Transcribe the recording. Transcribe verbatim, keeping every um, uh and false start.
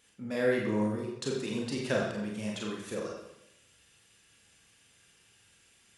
Mary Bovary took the empty cup and began to refill it.